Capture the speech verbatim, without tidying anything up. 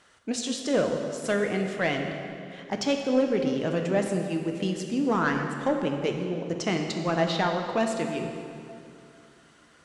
Mister Still, sir and friend, I take the liberty of addressing you with these few lines, hoping that you will attend to what I shall request of you.